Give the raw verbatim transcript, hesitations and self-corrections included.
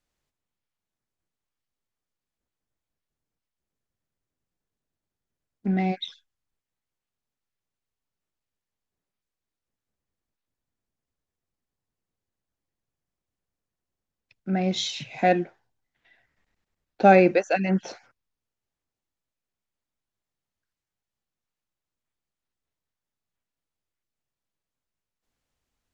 ماشي. ماشي حلو. طيب اسأل انت.